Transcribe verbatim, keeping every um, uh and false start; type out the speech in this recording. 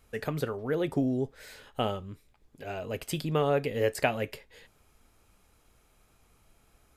It comes in a really cool, um, uh, like tiki mug. It's got like